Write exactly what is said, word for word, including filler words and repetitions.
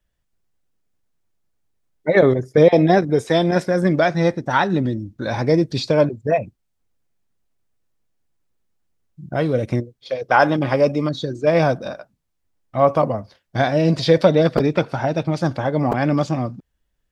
ايوه، بس هي الناس بس هي الناس لازم بقى هي تتعلم الحاجات دي بتشتغل ازاي. ايوه، لكن مش هتتعلم الحاجات دي ماشيه ازاي هت... اه طبعا. ه- انت شايفها اللي هي فادتك في حياتك مثلا في حاجه معينه مثلا؟